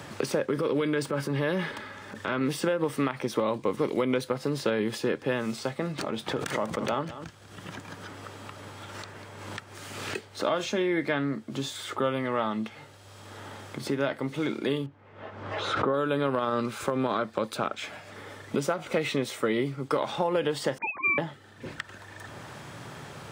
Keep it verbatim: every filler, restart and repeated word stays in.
So we've got the Windows button here. Um, it's available for Mac as well, but we've got the Windows button, so you'll see it appear in a second. I'll just tilt the tripod down. So I'll show you again, just scrolling around. You can see that completely scrolling around from my iPod Touch. This application is free. We've got a whole load of settings here.